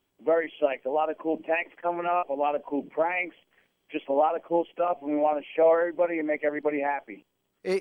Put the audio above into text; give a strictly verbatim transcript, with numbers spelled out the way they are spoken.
Very psyched. A lot of cool tanks coming up, a lot of cool pranks, just a lot of cool stuff, and we want to show everybody and make everybody happy.